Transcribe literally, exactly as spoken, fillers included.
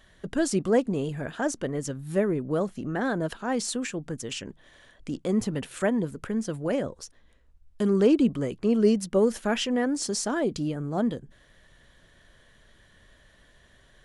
Percy Blakeney, her husband, is a very wealthy man of high social position, the intimate friend of the Prince of Wales, and Lady Blakeney leads both fashion and society in London.